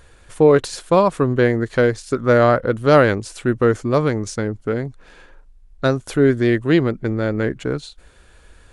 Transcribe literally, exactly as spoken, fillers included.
For it is far from being the case that they are at variance through both loving the same thing, and through the agreement in their natures.